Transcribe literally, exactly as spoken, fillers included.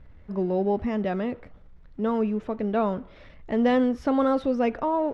global pandemic. No, you fucking don't. And then someone else was like, oh,